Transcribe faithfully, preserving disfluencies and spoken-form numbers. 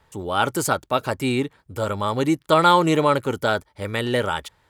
सुवार्त सादपाखातीर धर्मामदीं तणाव निर्माण करतात हे मेल्ले राजकारणी.